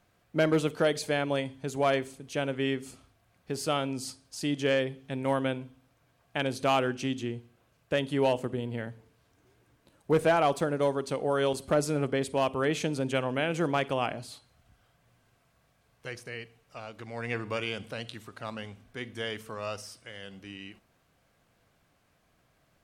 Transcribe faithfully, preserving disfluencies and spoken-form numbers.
Members of Craig's family, his wife, Genevieve, his sons, C J and Norman, and his daughter, Gigi. Thank you all for being here. With that, I'll turn it over to Orioles President of Baseball Operations and General Manager, Mike Elias. Thanks, Nate. Uh, good morning, everybody, and thank you for coming. Big day for us, and the